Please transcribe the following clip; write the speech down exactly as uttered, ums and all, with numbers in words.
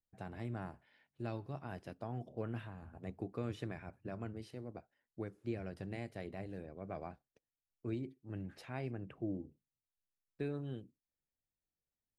อาจารย์ให้มาเราก็อาจจะต้องค้นหาใน Google ใช่ไหมครับแล้วมันไม่ใช่ว่าแบบเว็บเดียวเราจะแน่ใจได้เลยว่าแบบว่าอุ๊ยมันใช่มันถูกซึ่ง